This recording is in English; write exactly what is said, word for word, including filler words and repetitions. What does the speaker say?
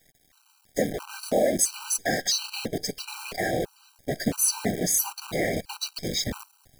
The boards are actually able to carry out a concern with secondary education.